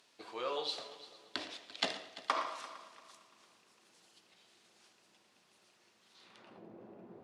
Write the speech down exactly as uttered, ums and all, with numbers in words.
Quills.